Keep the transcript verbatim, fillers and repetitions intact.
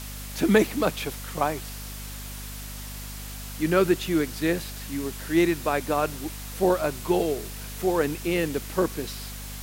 to make much of Christ. You know that you exist. You were created by God for a goal, for an end, a purpose.